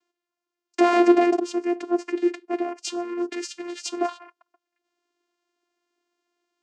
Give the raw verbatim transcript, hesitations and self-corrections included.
Da wurde ein großer Wert darauf gelegt, bei der Aktion möglichst wenig zu machen.